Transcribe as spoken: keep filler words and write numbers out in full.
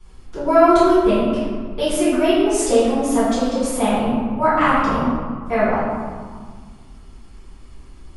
The world, we think, makes a great mistake on the subject of saying or acting farewell.